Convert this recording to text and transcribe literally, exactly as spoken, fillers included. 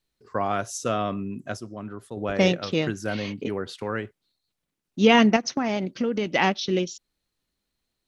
across um, as a wonderful way Thank of you. presenting your story. Yeah, and that's why I included actually